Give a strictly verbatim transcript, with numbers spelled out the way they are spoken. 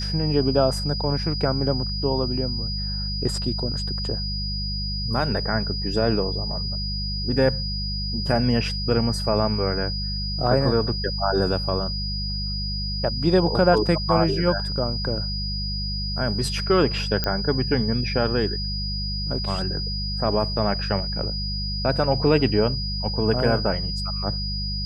Düşününce bile aslında konuşurken bile mutlu olabiliyorum bu eskiyi konuştukça. Ben de kanka güzeldi o zamanlar. Bir de kendi yaşıtlarımız falan böyle Aynen. takılıyorduk ya mahallede falan. Ya bir de bu kadar Okulda, teknoloji mahallede. yoktu kanka. Yani biz çıkıyorduk işte kanka. Bütün gün dışarıdaydık Bak işte. mahallede. Sabahtan akşama kadar. Zaten okula gidiyorsun. Okuldakiler Aynen. de aynı insanlar.